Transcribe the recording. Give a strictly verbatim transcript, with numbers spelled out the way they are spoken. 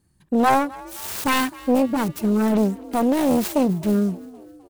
wọ́n sá nígbà tí wọ́n rí i, ẹlẹ́rìí sì dùn